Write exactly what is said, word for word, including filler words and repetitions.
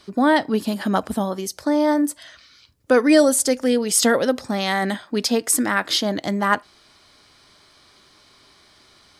we want. We can come up with all of these plans. But realistically, we start with a plan, we take some action, and that